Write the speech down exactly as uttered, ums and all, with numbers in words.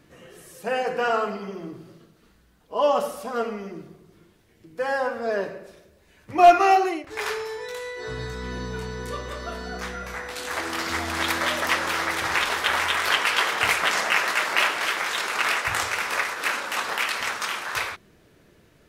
Sedam, osam, devet, ma molim!